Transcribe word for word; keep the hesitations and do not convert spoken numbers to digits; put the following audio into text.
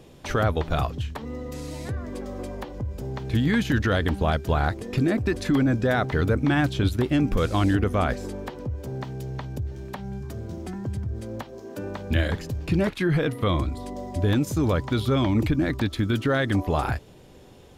travel pouch. To use your Dragonfly Black, connect it to an adapter that matches the input on your device. Next, connect your headphones. Then select the zone connected to the Dragonfly.